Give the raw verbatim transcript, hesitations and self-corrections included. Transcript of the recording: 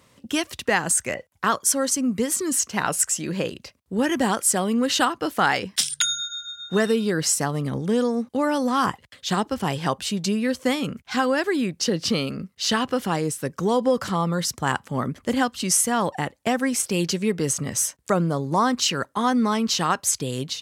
Gift Basket, outsourcing business tasks you hate. What about selling with Shopify? Whether you're selling a little or a lot, Shopify helps you do your thing, however you cha-ching. Shopify is the global commerce platform that helps you sell at every stage of your business. From the launch your online shop stage